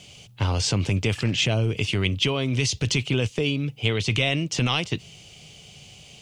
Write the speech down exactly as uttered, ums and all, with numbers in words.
Our Something Different show. If you're enjoying this particular theme, hear it again tonight at